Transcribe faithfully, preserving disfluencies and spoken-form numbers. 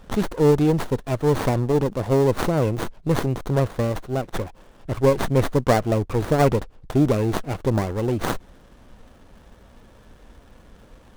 This audience that ever assembled at the Hall of Science listened to my first lecture, at which Mister Bradlow presided, two days after my release.